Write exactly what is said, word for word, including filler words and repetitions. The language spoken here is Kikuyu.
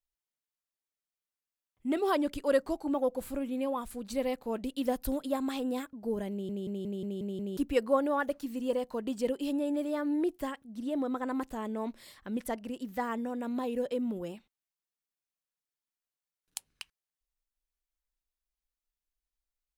Nĩ mũhanyũki ũrĩkũ kuma gũkũ bũrũri-inĩ wabunjire rekondi ithatũ ya mahenya ngũrani? Kipyegon nĩwandĩkithirie rekondi njerũ ihenya-inĩ rĩa mita ngiri ĩmwe magana matano, mita ngiri ithano na mairo ĩmwe.